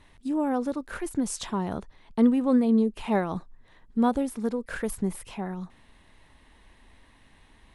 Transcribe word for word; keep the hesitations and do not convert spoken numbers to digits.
You are a little Christmas child, and we will name you Carol, Mother's little Christmas Carol.